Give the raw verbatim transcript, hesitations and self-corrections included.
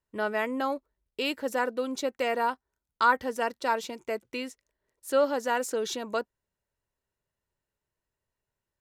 णव्याण्णव, एक हजार दोनशें तेरा, आठ हजार चारशें तेत्तीस, स हजार सशें बत्तीस